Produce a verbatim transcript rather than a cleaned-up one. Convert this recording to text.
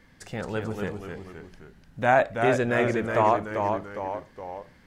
Can't live with it. That is a negative thought.